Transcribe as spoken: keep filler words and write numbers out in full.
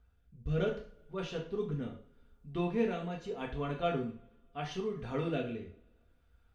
भरत व शत्रुघ्न दोघे रामाची आठवण काढून अश्रू ढाळू लागले.